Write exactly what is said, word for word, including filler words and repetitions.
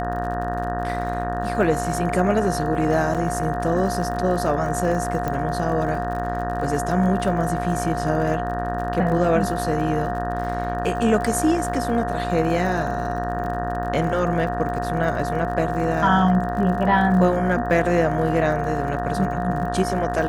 Híjole, si sin cámaras de seguridad y sin todos estos avances que tenemos ahora, pues está mucho más difícil saber qué pudo haber sucedido. Eh, y lo que sí es que es una tragedia enorme, porque es una es una pérdida. Ay, sí, grande. Fue una pérdida muy grande de una persona con muchísimo talento.